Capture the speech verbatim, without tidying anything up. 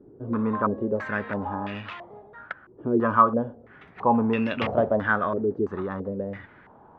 mình miền cầm thì đo sai bánh hà hơi giang hơi nè con mình miền đo sai bánh hà là đôi chia sẻ ai chẳng đây